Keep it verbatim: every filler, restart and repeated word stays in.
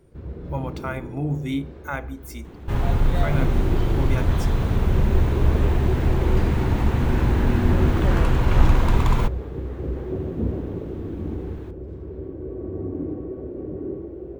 One more time, movie habiti. Finally, movie habiti.